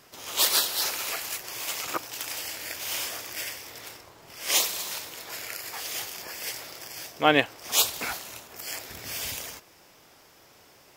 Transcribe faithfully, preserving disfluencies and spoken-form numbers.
На не.